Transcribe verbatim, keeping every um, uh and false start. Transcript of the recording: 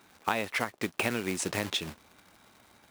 I attracted Kennedy's attention.